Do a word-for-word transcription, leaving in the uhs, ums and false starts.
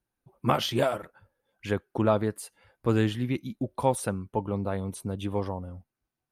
Masz jar! — rzekł kulawiec, podejrzliwie i ukosem poglądając na dziwożonę.